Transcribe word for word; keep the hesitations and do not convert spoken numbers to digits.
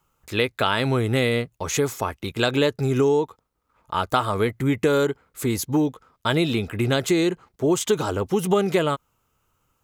फाटले कांय म्हयने अशे फाटीक लागल्यात न्ही लोक, आतां हांवें ट्विटर, फेसबूक आनी लिंक्डइनाचेर पोस्ट घालपूच बंद केलां.